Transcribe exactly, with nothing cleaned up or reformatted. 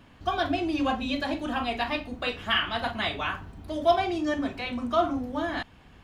ก็มันไม่มีวันนี้จะให้กูทำไงจะให้กูไปหามาจากไหนวะกูก็ไม่มีเงินเหมือนกันมึงก็รู้ว่า